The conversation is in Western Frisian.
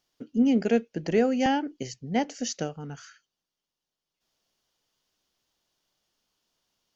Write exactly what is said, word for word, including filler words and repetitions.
Fan ien grut bedriuw jaan is net ferstannich.